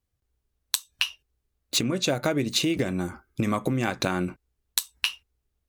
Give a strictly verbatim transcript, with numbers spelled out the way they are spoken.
Kimwe kya kabiri ky'igana ni makumi ataano.